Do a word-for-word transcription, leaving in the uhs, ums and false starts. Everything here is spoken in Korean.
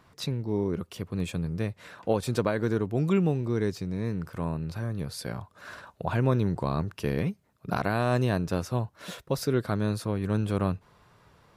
친구 이렇게 보내주셨는데 어 진짜 말 그대로 몽글몽글해지는 그런 사연이었어요. 어, 할머님과 함께 나란히 앉아서 버스를 가면서 이런저런